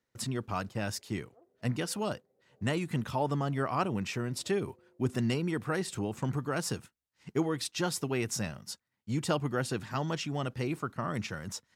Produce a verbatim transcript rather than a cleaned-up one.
It's in your podcast queue. And guess what? Now you can call them on your auto insurance too with the Name Your Price tool from Progressive. It works just the way it sounds. You tell Progressive how much you want to pay for car insurance,